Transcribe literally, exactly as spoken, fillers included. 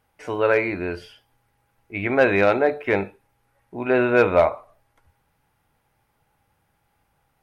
teḍra yid-s, gma diɣen akken, ula d baba.